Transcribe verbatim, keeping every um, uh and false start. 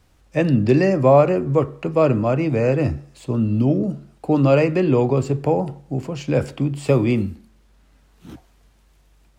Endelig var det vart varmare i været, så nå kunne de belage seg på og få släppt ut sauin.